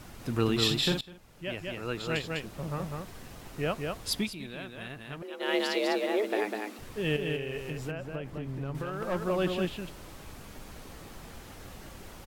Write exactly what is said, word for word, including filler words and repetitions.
The relationship? Yeah, yeah, yeah relationship. Right, right. Uh-huh, uh-huh. Yep, yep. Speaking of that, man, how many knives do you have in your back? Is that like the number of relationships?